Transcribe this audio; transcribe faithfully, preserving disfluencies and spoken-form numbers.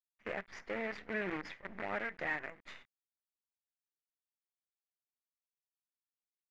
The upstairs rooms from water damage.